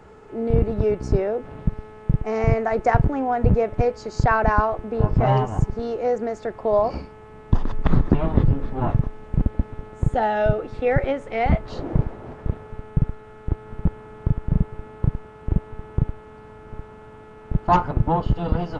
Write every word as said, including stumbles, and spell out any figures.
new to YouTube, and I definitely wanted to give Itch a shout out because he is Mister Cool. So here is Itch. Fucking bullshit, he's a